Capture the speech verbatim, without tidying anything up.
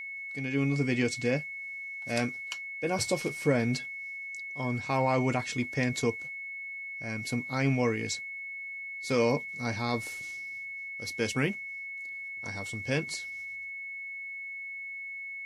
going to do another video today. Um, been asked off a friend on how I would actually paint up um, some Iron Warriors. So I have a Space Marine, I have some paints,